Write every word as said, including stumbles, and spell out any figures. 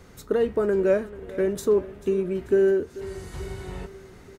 Subscribe பண்ணுங்க ட்ரெண்ட்ஸோ டிவிக்கு.